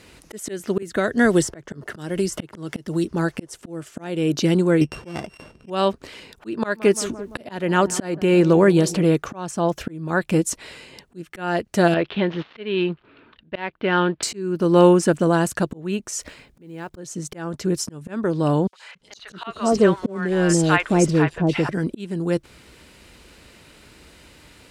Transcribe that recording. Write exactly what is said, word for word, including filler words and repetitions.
This is Louise Gartner with Spectrum Commodities, taking a look at the wheat markets for Friday, January twelfth. Well, wheat markets at an outside day lower yesterday across all three markets. We've got uh, Kansas City back down to the lows of the last couple of weeks. Minneapolis is down to its November low. And Chicago's still more in a sideways type of pattern, even with